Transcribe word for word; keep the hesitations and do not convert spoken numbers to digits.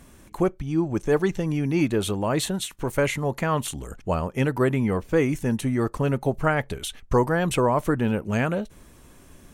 equip you with everything you need as a licensed professional counselor while integrating your faith into your clinical practice. Programs are offered in Atlanta,